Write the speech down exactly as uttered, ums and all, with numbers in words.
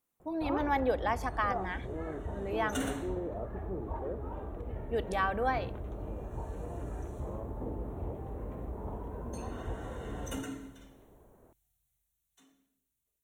พรุ่งนี้มันวันหยุดราชการนะหรือยังหยุดยาวด้วย